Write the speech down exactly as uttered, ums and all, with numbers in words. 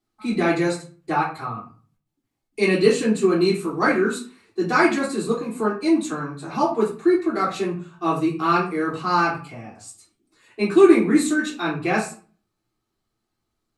hockey digest dot com. In addition to a need for writers, the Digest is looking for an intern to help with pre-production of the on-air podcast, including research on guests